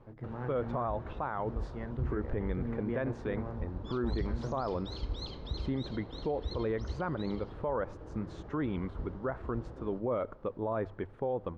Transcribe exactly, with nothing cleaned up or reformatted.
Fertile clouds, drooping and condensing in brooding silence, seem to be thoughtfully examining the forests and streams with reference to the work that lies before them.